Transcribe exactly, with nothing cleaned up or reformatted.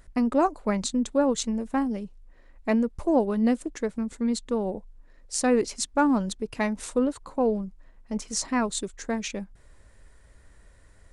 And Gluck went and dwelt in the valley, and the poor were never driven from his door, so that his barns became full of corn, and his house of treasure.